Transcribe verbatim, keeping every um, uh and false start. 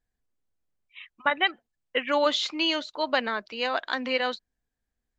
मतलब रोशनी उसको बनाती है और अंधेरा